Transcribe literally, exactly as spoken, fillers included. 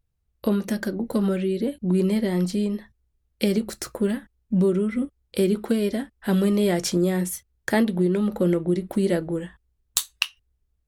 Omutaka gukomoriire gwine erangi ina: erikutukura, bururu, erikwera hamwe n'eya kinyaasi kandi gwine omukono gurikwiragura.